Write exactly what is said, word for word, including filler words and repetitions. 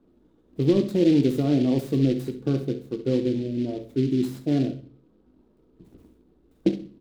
The rotating design also makes it perfect for building in a three D scanner.